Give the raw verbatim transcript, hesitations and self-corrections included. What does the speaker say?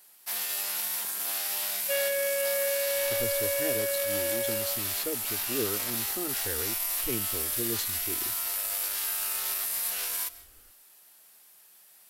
Professor Haddock's views on the same subject were, on the contrary, painful to listen to.